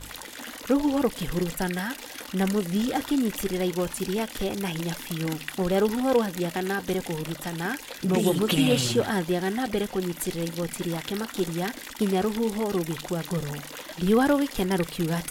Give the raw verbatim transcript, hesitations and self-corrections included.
Rũhuho rũkĩhurutana na Muthii akĩnyitirĩra igoti rĩake na hinya biũ. Ũrĩa rũhuho rwathiaga na mbere kũhurutana noguo Muthii ũcio athiaga na mbere kũnyitirĩra igoti rĩake makĩria nginya rũhuho rũgĩkua ngoro. Riũa rũgĩkena rũkiuga